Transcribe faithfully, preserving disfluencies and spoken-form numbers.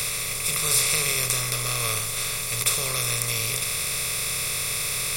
It was heavier than the mower and taller than me.